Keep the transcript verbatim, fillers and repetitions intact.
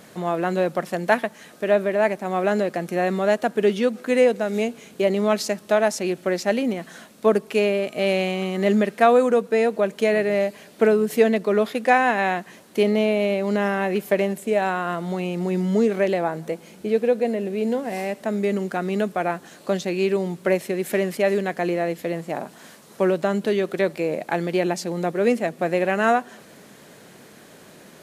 Estamos hablando de porcentajes, pero es verdad que estamos hablando de cantidades modestas, pero yo creo también, y animo al sector a seguir por esa línea, porque eh, en el mercado europeo cualquier eh, producción ecológica eh, tiene una diferencia muy, muy, muy relevante. Y yo creo que en el vino es también un camino para conseguir un precio diferenciado y una calidad diferenciada. Por lo tanto, yo creo que Almería es la segunda provincia, después de Granada.